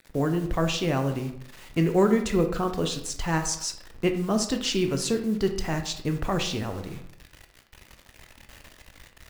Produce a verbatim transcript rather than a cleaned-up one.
born in partiality. In order to accomplish its tasks, it must achieve a certain detached impartiality.